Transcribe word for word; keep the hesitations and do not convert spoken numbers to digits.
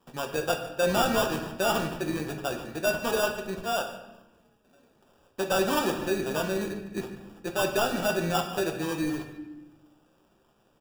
Now, the, the man not understand the invitation, but that's not how to confess. But I don't receive it. I mean, if, if I don't have enough credibility with